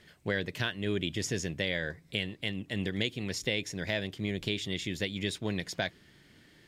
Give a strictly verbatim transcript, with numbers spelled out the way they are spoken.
where the continuity just isn't there, and, and, and they're making mistakes and they're having communication issues that you just wouldn't expect.